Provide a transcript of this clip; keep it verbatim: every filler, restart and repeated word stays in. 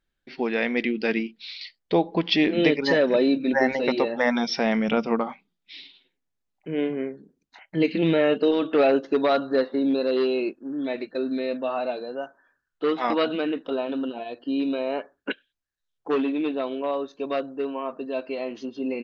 हो जाए मेरी उधर ही। तो कुछ नहीं, देख अच्छा है रहे भाई, बिल्कुल रहने का सही तो है। प्लान ऐसा है मेरा थोड़ा। हम्म हम्म। लेकिन मैं तो ट्वेल्थ के बाद जैसे ही मेरा ये मेडिकल में बाहर आ गया था, तो उसके बाद हाँ मैंने प्लान बनाया कि मैं कॉलेज में जाऊंगा, उसके बाद वहां पे जाके एनसीसी लेनी